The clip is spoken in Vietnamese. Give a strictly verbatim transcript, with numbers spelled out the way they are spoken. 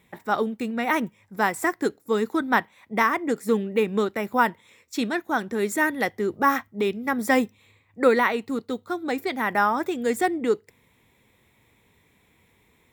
vào ống kính máy ảnh và xác thực với khuôn mặt đã được dùng để mở tài khoản, chỉ mất khoảng thời gian là từ ba đến năm giây. Đổi lại thủ tục không mấy phiền hà đó thì người dân được